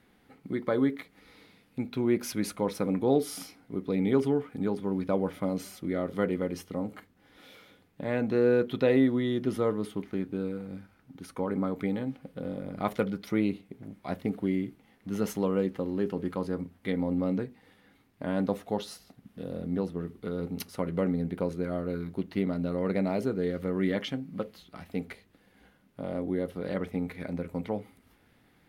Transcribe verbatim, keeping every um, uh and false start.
week by week. In two weeks we score seven goals. We play in Hillsborough. In Hillsborough with our fans we are very very strong. And uh, today we deserve absolutely the the score in my opinion. Uh, after the three, I think we decelerate a little because we have game on Monday. And of course uh, Middlesbrough, uh, sorry Birmingham, because they are a good team and they're organized, they have a reaction. But I think uh, we have everything under control.